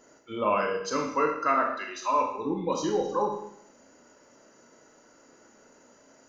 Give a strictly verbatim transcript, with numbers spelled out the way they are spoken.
La elección fue caracterizada por un masivo fraude.